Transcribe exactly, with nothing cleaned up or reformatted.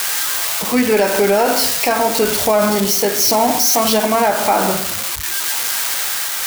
Rue de la Pelote, quarante-trois mille sept cents Saint-Germain-la-Prade.